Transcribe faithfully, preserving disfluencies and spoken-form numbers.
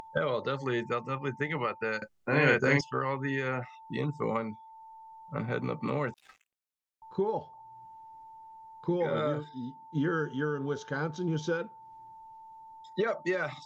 Yeah, well, definitely, I'll definitely think about that. Anyway, right, thanks for all the uh, the info on on heading up north. Cool. Cool. Uh, you're, you're you're in Wisconsin, you said? Yep. Yeah.